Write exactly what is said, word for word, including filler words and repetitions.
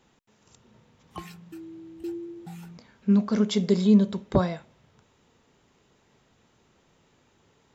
ну короче долина тупая